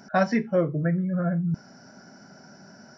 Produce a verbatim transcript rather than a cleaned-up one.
ห้าสิบเฮ้ยกูไม่มีเงิน